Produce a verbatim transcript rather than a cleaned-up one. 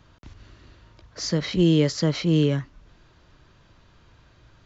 софия софия